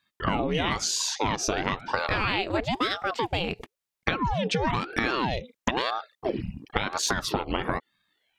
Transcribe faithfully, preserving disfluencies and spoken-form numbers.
Oh, yes. Yes, I have. Alright, what'd you think? What'd you think? I really enjoyed it. I have a six with my